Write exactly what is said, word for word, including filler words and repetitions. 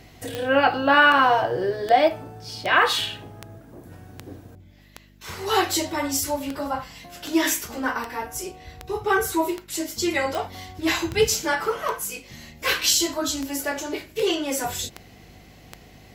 Traleciarz? Płacze pani Słowikowa w gniazdku na akacji, bo pan Słowik przed dziewiątą miał być na kolacji. Tak się godzin wyznaczonych pilnie zawsze.